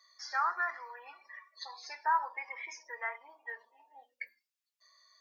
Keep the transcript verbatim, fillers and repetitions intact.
Xian Halloween s'en sépare au bénéfice de la ville de Mimic.